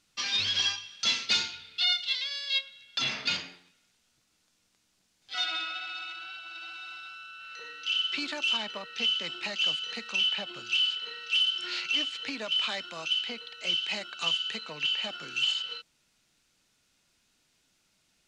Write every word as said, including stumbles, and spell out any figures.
Peter Piper picked a peck of pickled peppers. If Peter Piper picked a peck of pickled peppers,